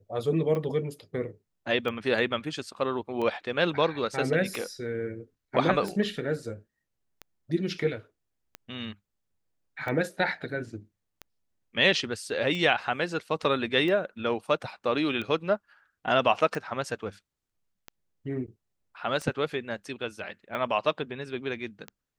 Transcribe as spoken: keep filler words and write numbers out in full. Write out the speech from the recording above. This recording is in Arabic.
اظن برضه غير مستقر. هيبقى ما في هيبقى ما فيش استقرار، واحتمال برضو اساسا يك... حماس آه، حماس وحما... مش في غزة، دي المشكلة. مم. حماس تحت غزة. ماشي، بس هي حماس الفترة اللي جاية لو فتح طريقه للهدنة، انا بعتقد حماس هتوافق. مم. حماس هتوافق انها تسيب غزة عادي، انا بعتقد بنسبة كبيرة جدا.